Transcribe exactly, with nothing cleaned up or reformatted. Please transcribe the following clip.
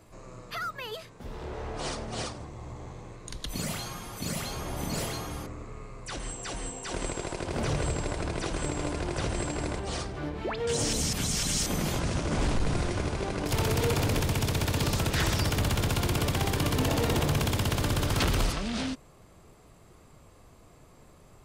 Help me!